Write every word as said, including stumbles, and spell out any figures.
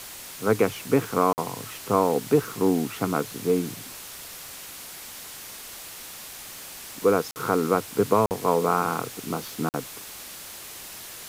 رگش بخراش تا بخروشم از وی. گل از خلوت به باغ آورد مسند،